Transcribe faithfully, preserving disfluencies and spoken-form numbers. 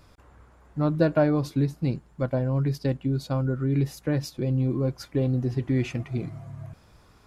Not that I was listening, but I noticed that you sounded really stressed when you were explaining the situation to him.